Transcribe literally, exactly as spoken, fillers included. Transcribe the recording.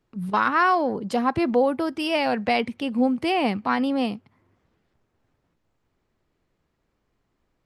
Wow, जहाँ पे boat होती है और बैठ के घूमते हैं पानी में।